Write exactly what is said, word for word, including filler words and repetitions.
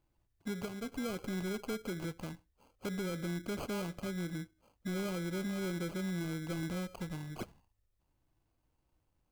Uganda tiyatungire kwetegeka Edward Mutesa wa kabiri niwe yabaire omwebembezi omunya-Uganda w'okubanza.